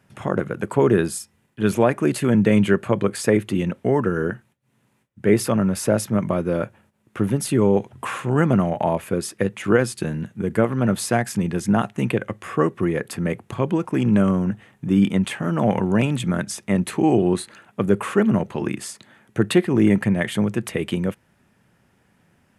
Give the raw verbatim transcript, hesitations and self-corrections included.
part of it. The quote is, "It is likely to endanger public safety in order, based on an assessment by the Provincial Criminal Office at Dresden, the government of Saxony does not think it appropriate to make publicly known the internal arrangements and tools of the criminal police, particularly in connection with the taking of..."